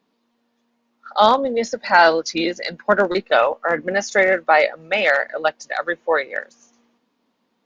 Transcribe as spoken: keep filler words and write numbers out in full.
All municipalities in Puerto Rico are administered by a mayor elected every four years.